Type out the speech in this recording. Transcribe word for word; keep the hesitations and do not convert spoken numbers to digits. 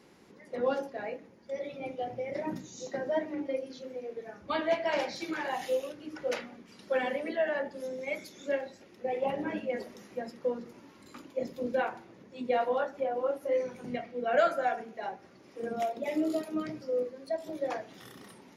Se vols caic, ser reina d'Anglaterra i casar-me amb Lady Ginebra. Molt bé, calla, així m'agrada, que vulguis tornar. Quan arribi l'hora del torneig, podràs reiar-me i esposar. I llavors, llavors, seré una família poderosa, de veritat. Però hi ha el meu germà Artur, on s'ha posat?